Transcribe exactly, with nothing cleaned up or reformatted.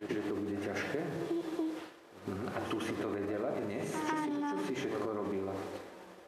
Že to bude ťažké? A tu si to vedela dnes? Čo si, čo si všetko robila?